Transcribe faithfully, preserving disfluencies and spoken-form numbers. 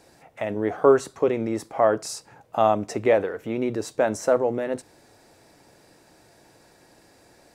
and rehearse putting these parts um, together. If you need to spend several minutes